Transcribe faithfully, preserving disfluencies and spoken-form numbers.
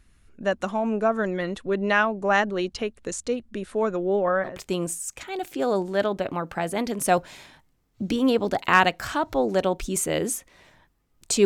that the home government would now gladly take the state before the war. Things kind of feel a little bit more present. And so being able to add a couple little pieces to